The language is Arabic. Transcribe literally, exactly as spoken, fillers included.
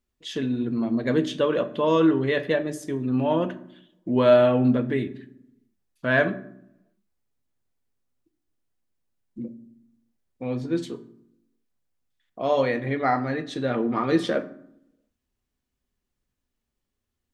ما جابتش دوري ابطال وهي فيها ميسي ونيمار و- ومبابي، فاهم؟ ما وصلتش. اه يعني هي ما عملتش ده وما عملتش.